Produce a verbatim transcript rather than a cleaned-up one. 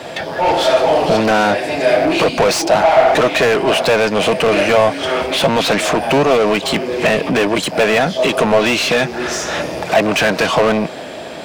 una propuesta. Creo que ustedes, nosotros, yo, somos el futuro de Wikipedia, de Wikipedia y como dije, hay mucha gente joven